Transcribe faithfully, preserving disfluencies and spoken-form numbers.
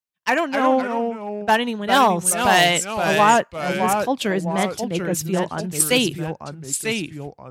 I don't know, I don't know about anyone about else, anyone but, else but a lot, but a lot, culture is meant to make us feel unsafe. Feel unsafe.